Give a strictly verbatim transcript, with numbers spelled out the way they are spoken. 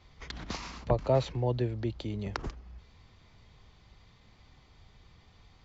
показ моды в бикини